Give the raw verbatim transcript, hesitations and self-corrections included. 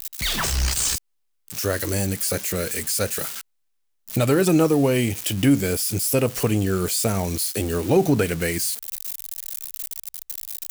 drag them in, et cetera, et cetera. Now there is another way to do this. Instead of putting your sounds in your local database,